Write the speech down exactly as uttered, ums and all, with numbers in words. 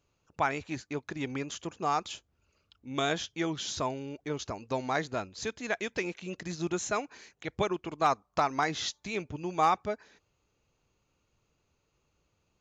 Reparem que ele cria menos tornados, mas eles são, eles estão, dão mais dano. Se eu tirar, eu tenho aqui increase de duração, que é para o tornado estar mais tempo no mapa.